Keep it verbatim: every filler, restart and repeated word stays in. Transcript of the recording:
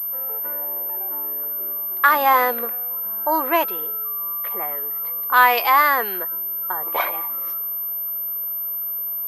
I am already closed. I am a chest.